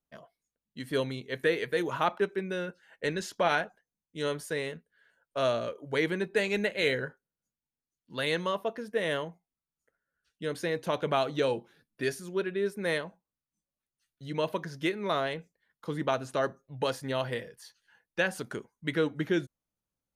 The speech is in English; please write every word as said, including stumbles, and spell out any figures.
now. You feel me? If they if they hopped up in the in the spot, you know what I'm saying, uh, waving the thing in the air, laying motherfuckers down, you know what I'm saying, talk about, yo, this is what it is now. You motherfuckers get in line because we about to start busting y'all heads. That's a coup. Because because